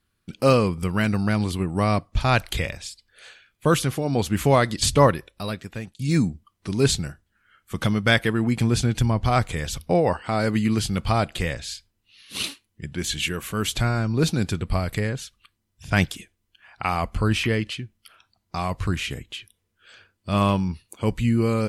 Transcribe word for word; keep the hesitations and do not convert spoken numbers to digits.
Of the Random Ramblers with Rob podcast. First and foremost, before I get started, I'd like to thank you, the listener, for coming back every week and listening to my podcast, or however you listen to podcasts. If this is your first time listening to the podcast, thank you. I appreciate you. I appreciate you. Um, hope you uh